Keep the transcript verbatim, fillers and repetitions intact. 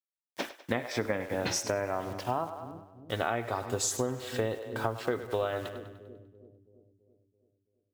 Next, we're going to get started on the top, and I got the Slim Fit Comfort Blend